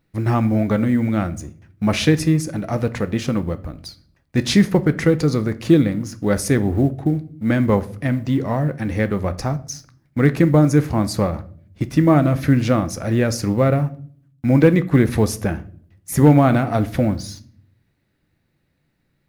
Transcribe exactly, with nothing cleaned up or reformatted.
nta mpungano y'umwanzi, machetes and other traditional weapons. The chief perpetrators of the killings were Sebuhuku, member of M D R and head of attacks, Murekembanze François, Hitimana Fulgence alias Rubara, Mundanikure Faustin, Sibomana Alphonse.